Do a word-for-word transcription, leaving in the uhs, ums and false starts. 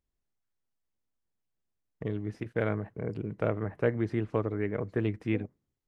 البي سي فعلا محتاج، انت محتاج بي سي الفترة دي، قلت لي كتير.